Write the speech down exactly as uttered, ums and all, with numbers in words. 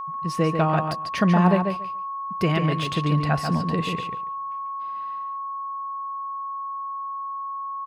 is they got traumatic damage to the intestinal tissue.